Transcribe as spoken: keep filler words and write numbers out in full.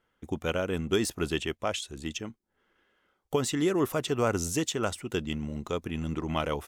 recuperare în doisprezece pași, să zicem, consilierul face doar zece la sută din muncă prin îndrumarea ofertei.